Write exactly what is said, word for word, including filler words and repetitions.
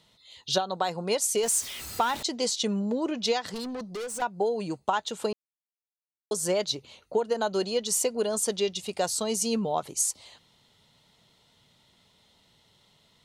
Já no bairro Mercês, parte deste muro de arrimo desabou e o pátio foi OSED, Coordenadoria de Segurança de Edificações e Imóveis.